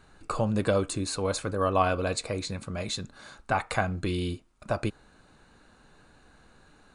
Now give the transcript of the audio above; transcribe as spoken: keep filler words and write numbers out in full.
become the go-to source for the reliable education information that can be that be